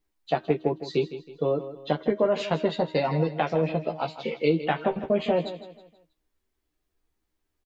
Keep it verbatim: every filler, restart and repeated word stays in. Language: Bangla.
চাকরি করছি। তো চাকরি করার সাথে সাথে আমাদের টাকা পয়সা তো আসছে, এই টাকা পয়সা